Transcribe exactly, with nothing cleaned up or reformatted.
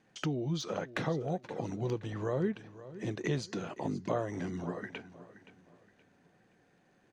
Stores are Co-op on Willoughby Road and Asda on Barringham Road.